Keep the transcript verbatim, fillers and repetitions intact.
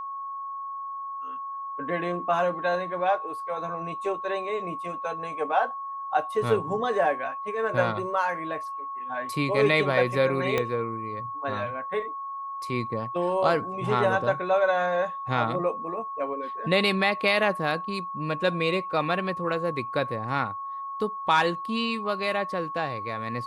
तो डेढ़ दिन पहाड़ बिठाने के बाद उसके बाद हम लोग नीचे उतरेंगे। नीचे उतरने के बाद अच्छे से घूमा जाएगा, ठीक है ना, दिमाग रिलैक्स करके भाई। ठीक है, नहीं भाई जरूरी है, जरूरी है, घूमा जाएगा, ठीक ठीक है। तो और मुझे हाँ, जहाँ तक लग रहा है, हाँ बोलो बोलो क्या बोले थे? नहीं नहीं, मैं कह रहा था कि मतलब मेरे कमर में थोड़ा सा दिक्कत है। हाँ, तो पालकी वगैरह चलता है क्या? मैंने